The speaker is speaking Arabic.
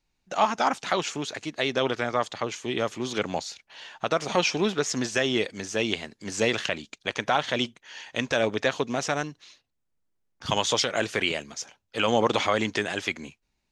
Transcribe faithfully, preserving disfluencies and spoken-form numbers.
اه هتعرف تحوش فلوس اكيد، اي دوله تانية تعرف تحوش فيها فلوس غير مصر. هتعرف تحوش فلوس بس مش زي مش زي هنا، مش زي الخليج. لكن تعال الخليج، انت لو بتاخد مثلا خمستاشر الف ريال مثلا، اللي هم برضو حوالي ميتين الف جنيه،